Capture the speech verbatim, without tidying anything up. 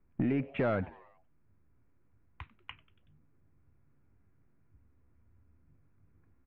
Lake Chad.